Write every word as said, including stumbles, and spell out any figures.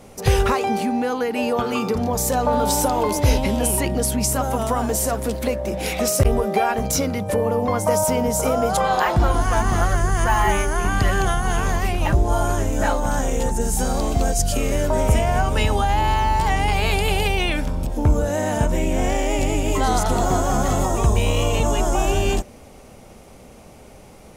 Heightened humility or lead to more selling of souls. And the sickness we suffer from is self-inflicted. This ain't what God intended for the ones that's in His image. I come from other society and why is there so much killing? Tell me where, where the angels go.